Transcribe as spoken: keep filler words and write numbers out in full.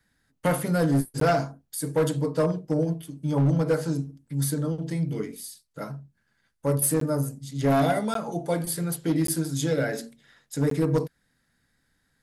Para finalizar, você pode botar um ponto em alguma dessas que você não tem dois, tá? Pode ser nas de arma ou pode ser nas perícias gerais. Você vai querer botar